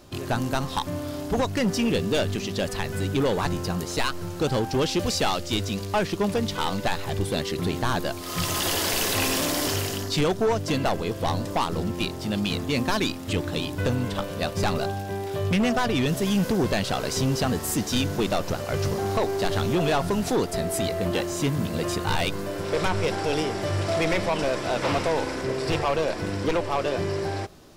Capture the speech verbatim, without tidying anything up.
刚刚好。不过更惊人的就是这产自伊洛瓦底江的虾，个头着实不小，接近二十公分长，但还不算是最大的。起油锅煎到微黄，画龙点睛的缅甸咖喱就可以登场亮相了。缅甸咖喱源自印度，但少了辛香的刺激，味道转而醇厚，加上用料丰富，层次也跟着鲜明了起来。เป็นมากเผ็ดเคอรี่ we make from the tomato chili powder yellow powder